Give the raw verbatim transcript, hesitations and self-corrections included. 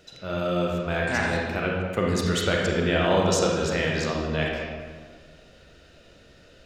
of Max, and then kind of from his perspective, and yeah, all of a sudden his hand is on the neck